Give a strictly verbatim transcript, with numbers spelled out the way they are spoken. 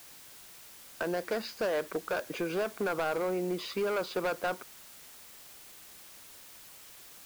En aquesta època, Josep Navarro inicia la seva etapa